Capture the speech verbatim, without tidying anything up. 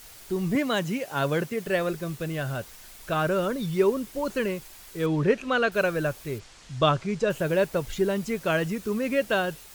तुम्ही माझी आवडती ट्रॅव्हल कंपनी आहात, कारण येऊन पोचणे एवढेच मला करावे लागते. बाकीच्या सगळ्या तपशिलांची काळजी तुम्ही घेताच.